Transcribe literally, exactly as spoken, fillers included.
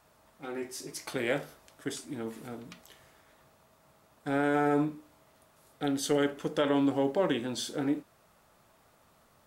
and it's it's clear, you know, um, um, and so I put that on the whole body, and and it,